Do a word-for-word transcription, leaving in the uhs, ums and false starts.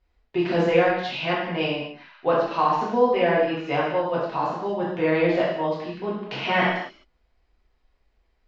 because they are championing what's possible. They are the example of what's possible with barriers that most people can't